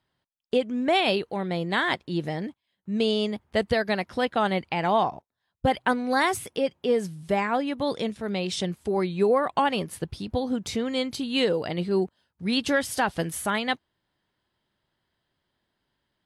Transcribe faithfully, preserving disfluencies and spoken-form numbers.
It may or may not even mean that they're going to click on it at all. But unless it is valuable information for your audience, the people who tune into you and who read your stuff and sign up